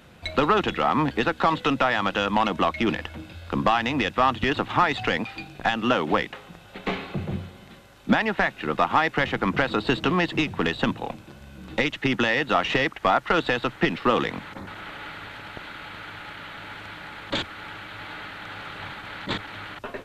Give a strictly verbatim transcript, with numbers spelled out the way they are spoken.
The rotor drum is a constant diameter monoblock unit, combining the advantages of high strength and low weight. Manufacture of the high-pressure compressor system is equally simple. H P blades are shaped by a process of pinch rolling.